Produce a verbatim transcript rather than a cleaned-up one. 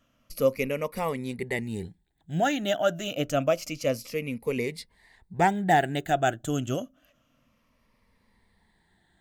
to kendo nokawo nying Daniel. Moi ne odhi e Tambach Teachers Training College bang' dar ne Kabartonjo